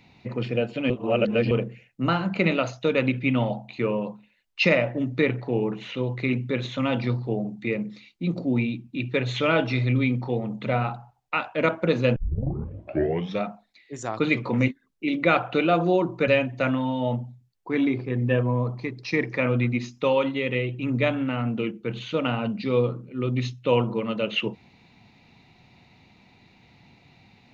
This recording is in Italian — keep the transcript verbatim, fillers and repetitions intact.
in considerazione uguale da Giore, ma anche nella storia di Pinocchio c'è un percorso che il personaggio compie, in cui i personaggi che lui incontra ah, rappresentano cosa. Esatto. Così come il gatto e la volpe rappresentano quelli che, devono, che cercano di distogliere, ingannando il personaggio, lo distolgono dal suo